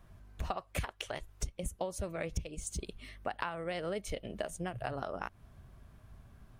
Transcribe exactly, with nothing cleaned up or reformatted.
Pork cutlet is also very tasty, but our religion does not allow us.